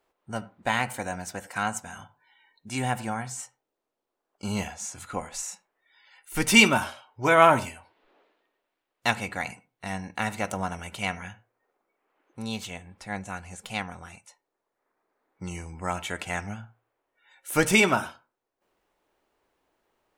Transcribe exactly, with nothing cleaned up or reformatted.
The bag for them is with Cosmo. Do you have yours? Yes, of course. Fatima, where are you? Okay, great. And I've got the one on my camera. Nijun turns on his camera light. You brought your camera? Fatima!